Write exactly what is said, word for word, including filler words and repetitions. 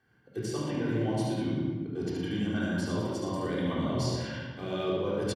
It's something that he wants to do. It's between him and himself. It's not for anyone else. Uh, but it's